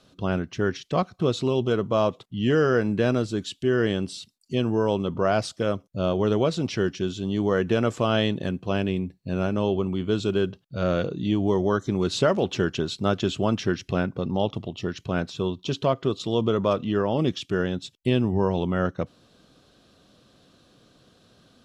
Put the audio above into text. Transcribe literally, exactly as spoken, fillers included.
plant a church. Talk to us a little bit about your and Dena's experience in rural Nebraska, uh, where there wasn't churches, and you were identifying and planting. And I know when we visited, uh, you were working with several churches, not just one church plant, but multiple church plants. So just talk to us a little bit about your own experience in rural America.